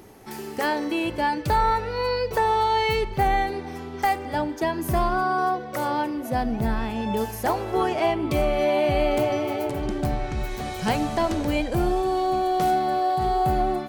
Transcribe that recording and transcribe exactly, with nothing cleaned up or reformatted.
càng đi càng tắn tới thêm, hết lòng chăm sóc con dân Ngài được sống vui êm đềm. Thành tâm nguyện ước